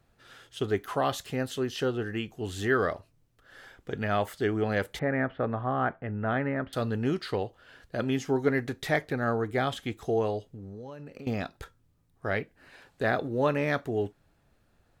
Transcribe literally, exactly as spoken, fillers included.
So they cross-cancel each other to equal zero. But now if they, we only have ten amps on the hot and nine amps on the neutral, that means we're going to detect in our Rogowski coil one amp, right? That one amp will